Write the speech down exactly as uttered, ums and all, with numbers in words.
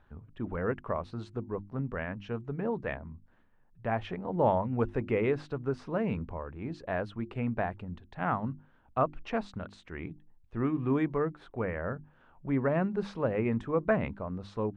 to where it crosses the Brooklyn branch of the Mill Dam, dashing along with the gayest of the sleighing parties as we came back into town, up Chestnut Street, through Louisburg Square. We ran the sleigh into a bank on the slope